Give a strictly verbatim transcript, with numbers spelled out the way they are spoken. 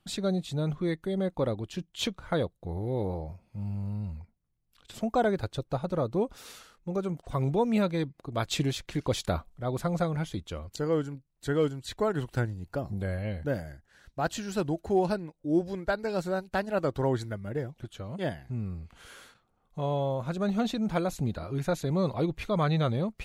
시간이 지난 후에 꿰맬 거라고 추측하였고 음, 손가락이 다쳤다 하더라도 뭔가 좀 광범위하게 그 마취를 시킬 것이다 라고 상상을 할 수 있죠. 제가 요즘 제가 요즘 치과를 계속 다니니까 네, 네 마취 주사 놓고 한 오 분 딴 데 가서 한 딴일하다 돌아오신단 말이에요. 그렇죠. 예. 음. 어, 하지만 현실은 달랐습니다. 의사쌤은 아이고 피가 많이 나네요.